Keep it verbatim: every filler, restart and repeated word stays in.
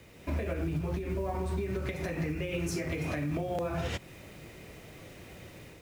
pero al mismo tiempo vamos viendo que está en tendencia, que está en moda.